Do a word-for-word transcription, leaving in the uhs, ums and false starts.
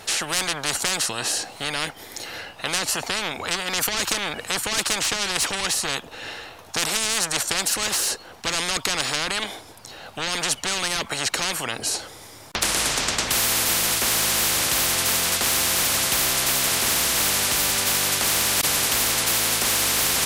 rendered defenseless, you know. And that's the thing. And if I can, if I can show this horse that that he is defenseless, but I'm not going to hurt him, well, I'm just building up his confidence.